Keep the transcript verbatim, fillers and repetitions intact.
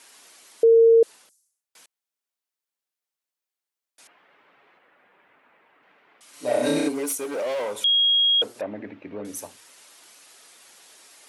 لا، نيجي لمصر اه بتاع ماجد الكدواني، صح.